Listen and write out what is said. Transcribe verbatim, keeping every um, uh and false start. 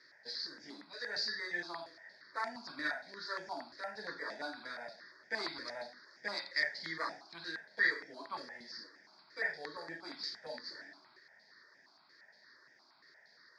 事件。那这个事件就是说，当怎么样 user form， 当这个表单怎么样呢？被什么呢？被 activate， 就是被活动的意思，被活动就被启动起来。